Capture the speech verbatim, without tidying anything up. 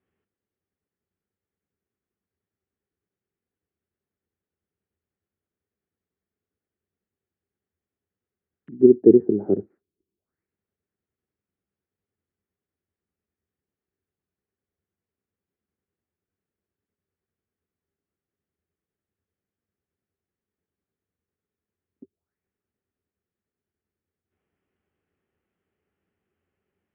الجيل التاريخي للحرب.